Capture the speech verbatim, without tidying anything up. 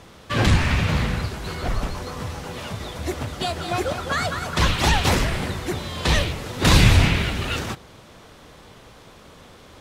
Get ready, fight!